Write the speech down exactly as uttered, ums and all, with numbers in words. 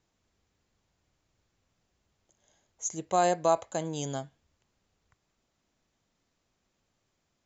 слепая бабка нина